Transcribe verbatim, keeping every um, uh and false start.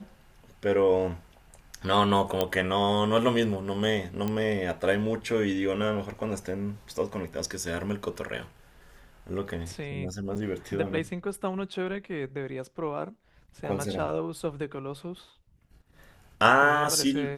Pero no, no, como que no, no es lo mismo, no me, no me atrae mucho y digo, nada, mejor cuando estén pues, todos conectados que se arme el cotorreo. Es lo que se me Sí. hace más divertido De a Play mí. cinco está uno chévere que deberías probar. Se ¿Cuál llama será? Shadows of the Colossus. A mí me Ah, sí, parece